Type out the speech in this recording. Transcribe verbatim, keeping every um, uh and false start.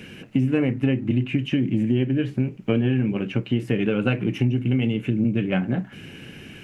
izlemeyip direkt bir iki üçü izleyebilirsin. Öneririm bu arada. Çok iyi seridir. Özellikle üçüncü film en iyi filmdir yani.